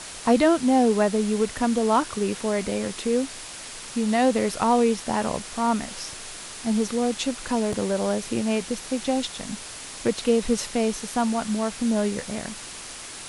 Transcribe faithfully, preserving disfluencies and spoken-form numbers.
I don't know whether you would come to Lockleigh for a day or two. You know there's always that old promise." And his lordship coloured a little as he made this suggestion, which gave his face a somewhat more familiar air.